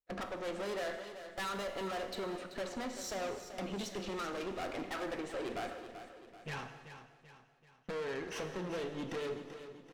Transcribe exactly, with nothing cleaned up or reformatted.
a couple days later, found it and read it to him for Christmas, so, and he just became our ladybug and everybody's ladybug. Yeah, yeah, yeah, yeah. Or something that you did